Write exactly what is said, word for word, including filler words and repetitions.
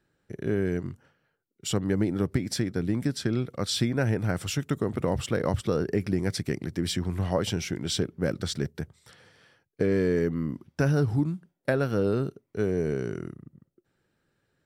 øh, som jeg mener, der er B T, der er linket til, og senere hen har jeg forsøgt at gå ind på det opslag. Opslaget er ikke længere tilgængeligt, det vil sige, hun har højst sandsynligt selv valgt at slette det. Øh, der havde hun allerede øh,